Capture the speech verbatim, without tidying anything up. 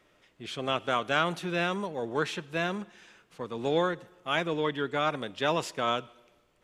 You shall not bow down to them or worship them, for the Lord, I, the Lord your God, am a jealous God,